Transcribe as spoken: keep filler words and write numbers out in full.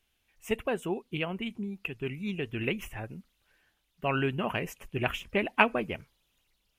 Cet oiseau est endémique de l'île de Laysan dans le nord-est de l'archipel hawaïen.